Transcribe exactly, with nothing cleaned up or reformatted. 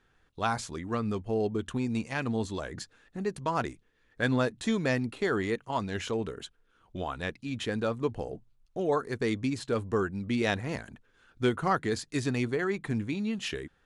Lastly, run the pole between the animal's legs and its body, and let two men carry it on their shoulders, one at each end of the pole, or if a beast of burden be at hand, the carcass is in a very convenient shape